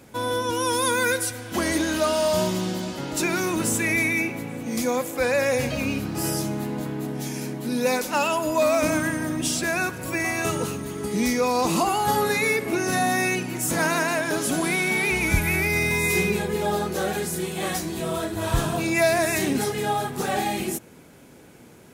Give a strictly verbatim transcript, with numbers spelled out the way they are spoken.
We long to see your face. Let our worship fill your holy place as we sing of your mercy and your love. Yes. Sing of your grace.